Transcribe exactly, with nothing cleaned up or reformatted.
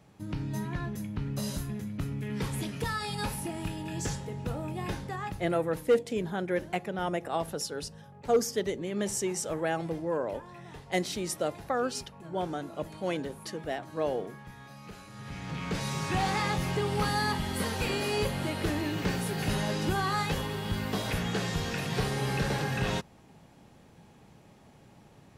And over fifteen hundred economic officers posted in embassies around the world. And she's the first woman appointed to that role.